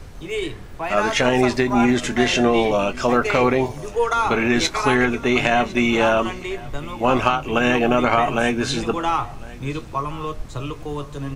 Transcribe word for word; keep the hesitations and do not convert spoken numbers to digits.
Uh, the Chinese didn't use traditional uh, color coding, but it is clear that they have the um, one hot leg, another hot leg. This is the